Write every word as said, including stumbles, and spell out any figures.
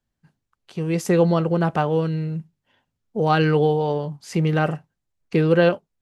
que hubiese como algún apagón o algo similar que dure